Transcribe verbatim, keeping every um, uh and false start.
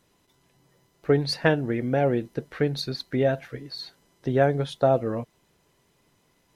Prince Henry married the Princess Beatrice, the youngest daughter of